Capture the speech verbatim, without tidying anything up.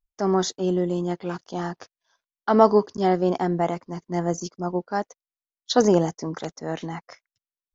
Elektromos élőlények lakják, a maguk nyelvén embereknek nevezik magukat, s az életünkre törnek.